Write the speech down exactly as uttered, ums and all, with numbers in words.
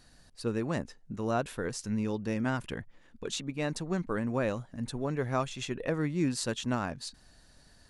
So they went, the lad first and the old dame after, but she began to whimper and wail, and to wonder how she should ever use such knives.